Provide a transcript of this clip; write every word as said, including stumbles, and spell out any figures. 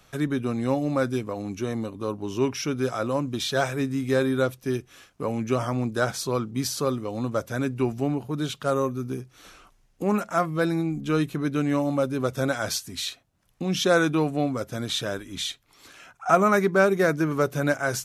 به دنیا اومده و اونجا این مقدار بزرگ شده، الان به شهر دیگری رفته و اونجا همون ده سال بیست سال و اونو وطن دوم خودش قرار داده. اون اولین جایی که به دنیا اومده وطن اصلیشه، اون شهر دوم وطن شرعیشه. الان اگه برگرده به وطن اصلی